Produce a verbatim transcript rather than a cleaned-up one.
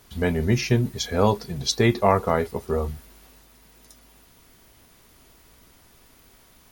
His manumission is held in the State Archive of Rome.